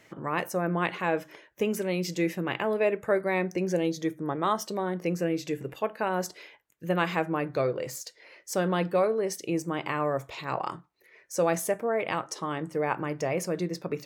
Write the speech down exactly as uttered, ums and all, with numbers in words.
right? So I might have things that I need to do for my elevated program, things that I need to do for my mastermind, things that I need to do for the podcast. Then I have my go list. So my go list is my hour of power. So I separate out time throughout my day. So I do this probably